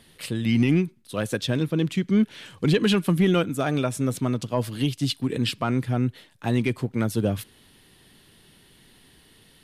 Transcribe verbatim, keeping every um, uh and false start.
Cleaning, so heißt der Channel von dem Typen. Und ich habe mir schon von vielen Leuten sagen lassen, dass man darauf richtig gut entspannen kann. Einige gucken das sogar